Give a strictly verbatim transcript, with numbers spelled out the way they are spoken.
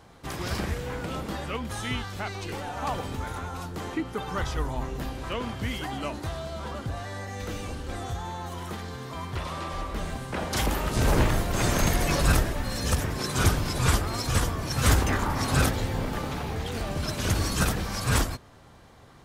Zone C captured. Power play. Keep the pressure on. Zone B lost.